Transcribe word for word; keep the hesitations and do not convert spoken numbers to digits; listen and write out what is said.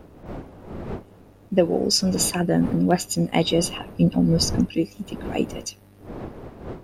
The walls on the southern and western edges have been almost completely degraded.